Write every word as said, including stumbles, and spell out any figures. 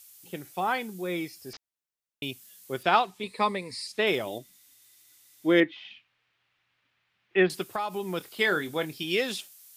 can find ways to see without becoming stale, which is the problem with Carey. When he is